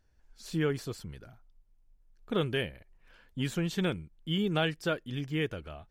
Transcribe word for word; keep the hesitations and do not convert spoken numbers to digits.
쓰여 있었습니다. 그런데 이순신은 이 날짜 일기에다가